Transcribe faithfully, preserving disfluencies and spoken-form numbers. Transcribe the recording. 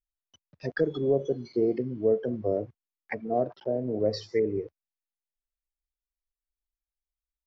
Hecker grew up in Baden-Württemberg and North Rhine-Westphalia.